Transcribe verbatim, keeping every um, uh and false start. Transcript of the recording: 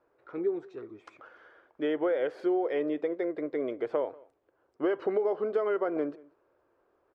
강병훈 숙지 읽으십시오. 네이버의 에스오엔이 땡땡땡땡님께서 왜 부모가 훈장을 받는지